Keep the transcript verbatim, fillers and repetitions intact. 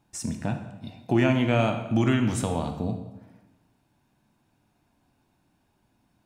있습니까? 예. 고양이가 물을 무서워하고